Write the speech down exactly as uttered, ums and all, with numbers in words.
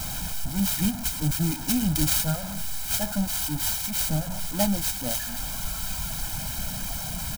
dix-huit rue Île de Sein, cinquante-six six cents La Messière.